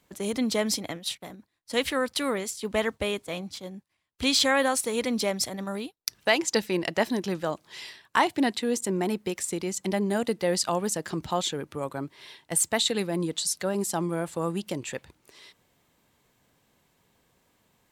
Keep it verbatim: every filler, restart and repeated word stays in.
the hidden gems in Amsterdam. So if you're a tourist, you better pay attention. Please share with us the hidden gems, Annemarie. Thanks, Delphine. I definitely will. I've been a tourist in many big cities, and I know that there is always a compulsory program, especially when you're just going somewhere for a weekend trip.